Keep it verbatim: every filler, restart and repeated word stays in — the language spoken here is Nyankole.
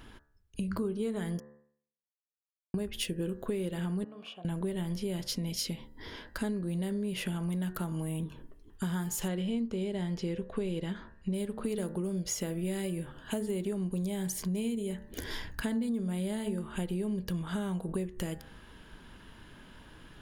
Eiguru ry'erangi erimu ebicu birikwera hamwe n'omushana gw'erangi ya kinekye kandi gwine amaisho hamwe n'akamwenyo. Ahansi hariho ente y'erangi erikwera n'erikwiragura omu bisya byayo haza eri omu bunyaasi nerya kandi enyuma yaayo hariyo omuti muhango gw'ebitaagi.